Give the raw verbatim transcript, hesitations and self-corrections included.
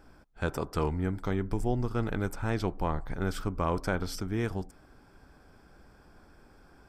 Het atomium kan je bewonderen in het Heizelpark en is gebouwd tijdens de wereld.